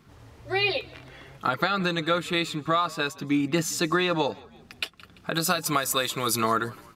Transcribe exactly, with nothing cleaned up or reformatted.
Really? I found the negotiation process to be disagreeable. I decided some isolation was in order.